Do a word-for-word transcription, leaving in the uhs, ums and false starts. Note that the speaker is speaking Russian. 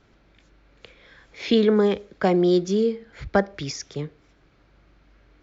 фильмы комедии в подписке